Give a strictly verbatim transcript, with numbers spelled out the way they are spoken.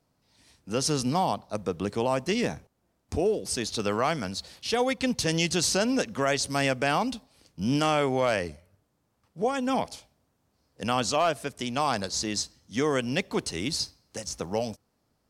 This is not a biblical idea. Paul says to the Romans, shall we continue to sin that grace may abound? No way. Why not? In Isaiah fifty-nine it says, your iniquities, that's the wrong,